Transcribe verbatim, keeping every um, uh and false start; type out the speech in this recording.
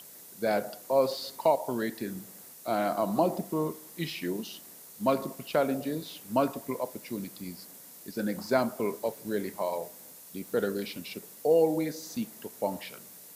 that us cooperating uh, on multiple issues, multiple challenges, multiple opportunities is an example of really how the Federation should always seek to function.